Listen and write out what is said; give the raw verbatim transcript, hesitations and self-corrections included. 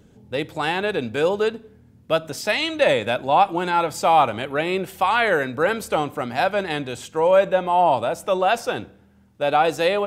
They planted and builded, but the same day that Lot went out of Sodom, it rained fire and brimstone from heaven and destroyed them all. That's the lesson that Isaiah was